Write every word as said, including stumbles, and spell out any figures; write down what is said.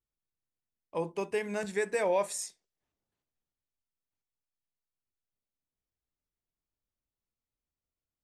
Eu tô terminando de ver The Office.